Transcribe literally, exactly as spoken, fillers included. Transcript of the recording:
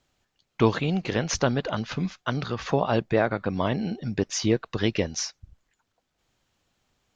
Dorin grenzt damit an fünf andere Vorarlberger Gemeinden im Bezirk Bregenz.